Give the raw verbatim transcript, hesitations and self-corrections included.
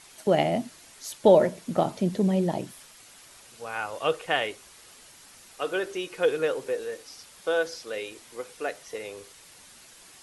That's where sport got into my life. Wow, okay. I'm going to decode a little bit of this. Firstly, reflecting